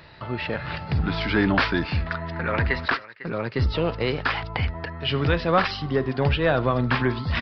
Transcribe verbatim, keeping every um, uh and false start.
Recherche. Le sujet est lancé. Alors la question, alors la question est à la tête. Je voudrais savoir s'il y a des dangers à avoir une double vie.